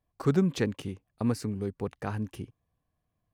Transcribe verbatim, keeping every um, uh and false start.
ꯈꯨꯗꯨꯝ ꯆꯟꯈꯤ ꯑꯃꯁꯨꯡ ꯂꯣꯏꯄꯣꯠ ꯀꯥꯍꯟꯈꯤ꯫